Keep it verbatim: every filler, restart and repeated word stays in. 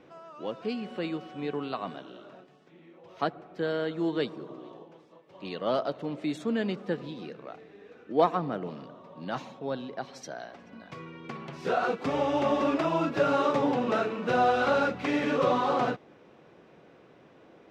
وكيف يثمر العمل حتى يغيروا. قراءة في سنن التغيير وعمل نحو الإحسان. سأكون دوما ذاكرا